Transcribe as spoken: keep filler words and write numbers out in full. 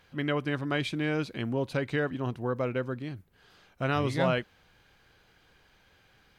Let me know what the information is, and we'll take care of it. You don't have to worry about it ever again. And I was like,